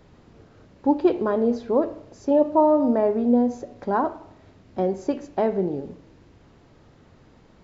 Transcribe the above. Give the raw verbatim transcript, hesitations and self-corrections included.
Bukit Manis Road Singapore Mariners' Club and Sixth Avenue